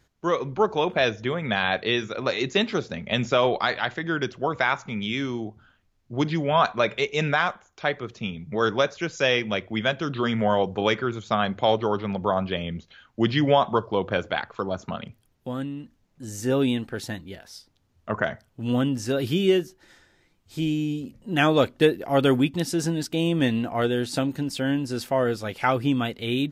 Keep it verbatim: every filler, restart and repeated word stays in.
Brooke Lopez doing that is, it's interesting. And so I, I figured it's worth asking you, would you want, like, in that type of team where, let's just say, like, we've entered Dream World, the Lakers have signed Paul George and LeBron James, would you want Brooke Lopez back for less money? One zillion percent yes. Okay. One zillion. He is, he, now look, th- are there weaknesses in his game, and are there some concerns as far as, like, how he might age?